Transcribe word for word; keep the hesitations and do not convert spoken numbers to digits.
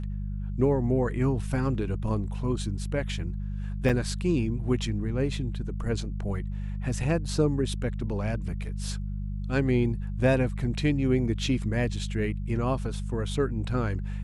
nor more ill-founded upon close inspection, than a scheme which in relation to the present point has had some respectable advocates. I mean that of continuing the Chief Magistrate in office for a certain time